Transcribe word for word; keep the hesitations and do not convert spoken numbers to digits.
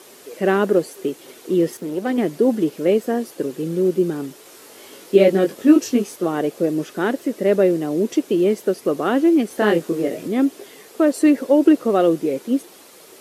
hrabrosti i osnivanja dubljih veza s drugim ljudima. Jedna od ključnih stvari koje muškarci trebaju naučiti jest oslobađanje starih uvjerenja koja su ih oblikovala u djetinjstvu